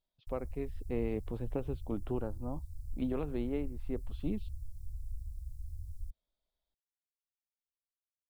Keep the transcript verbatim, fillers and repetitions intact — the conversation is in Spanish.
los parques, eh, pues estas esculturas, ¿no? Y yo las veía y decía, pues sí,